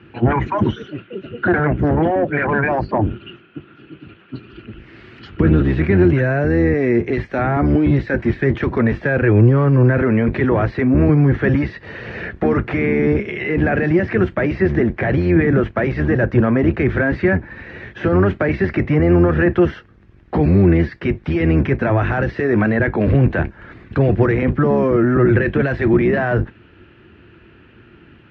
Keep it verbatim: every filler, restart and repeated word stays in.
nos forces que nous pouvons les relever ensemble. Pues nos dice que en realidad eh, está muy satisfecho con esta reunión, una reunión que lo hace muy muy feliz, porque eh, la realidad es que los países del Caribe, los países de Latinoamérica y Francia son unos países que tienen unos retos comunes que tienen que trabajarse de manera conjunta, como por ejemplo el reto de la seguridad,